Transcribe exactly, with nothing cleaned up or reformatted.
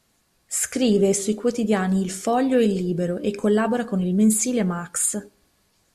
Scrive sui quotidiani Il Foglio e Libero e collabora con il mensile Max.